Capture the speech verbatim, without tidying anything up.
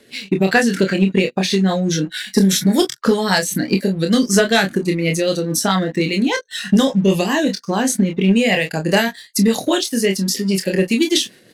И показывают, как они при пошли на ужин. Ты думаешь, ну вот классно. И как бы, ну, загадка для меня, делает он сам это или нет. Но бывают классные примеры, когда тебе хочется за этим следить, когда ты видишь